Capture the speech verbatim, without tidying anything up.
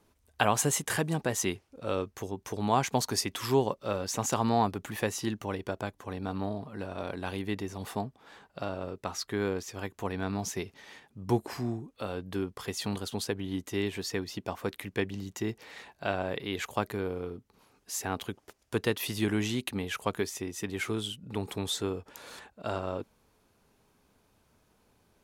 Alors ça s'est très bien passé, heu, pour pour moi. Je pense que c'est toujours, heu, sincèrement un peu plus facile pour les papas que pour les mamans, la l'arrivée des enfants, heu, parce que c'est vrai que pour les mamans, c'est beaucoup, heu, de pression, de responsabilité, je sais aussi parfois de culpabilité, heu et je crois que c'est un truc p peut-être physiologique, mais je crois que c'est c'est des choses dont on se, heu